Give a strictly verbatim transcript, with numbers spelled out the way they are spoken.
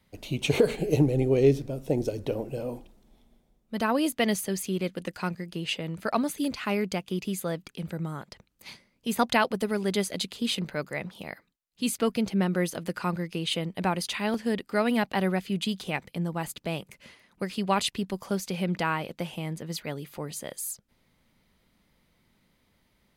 a teacher in many ways about things I don't know. Madawi has been associated with the congregation for almost the entire decade he's lived in Vermont. He's helped out with the religious education program here. He's spoken to members of the congregation about his childhood growing up at a refugee camp in the West Bank, where he watched people close to him die at the hands of Israeli forces.